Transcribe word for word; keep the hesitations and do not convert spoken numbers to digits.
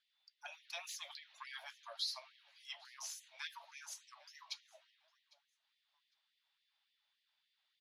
An intensively private person, he was nevertheless a real.